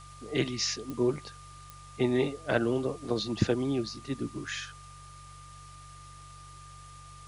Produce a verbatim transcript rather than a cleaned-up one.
Ellis Boult est né à Londres dans une famille aux idées de gauche.